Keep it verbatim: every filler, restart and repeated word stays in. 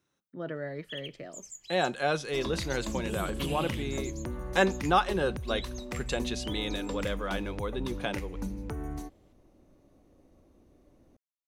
literary fairy tales. And as a listener has pointed out, if you want to be, and not in a like pretentious, mean and whatever, I know more than you kind of a